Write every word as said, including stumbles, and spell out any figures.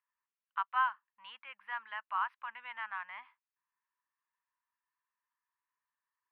அப்பா, நீட் எக்ஸாம்ல பாஸ் பண்ணுவேனா நானு?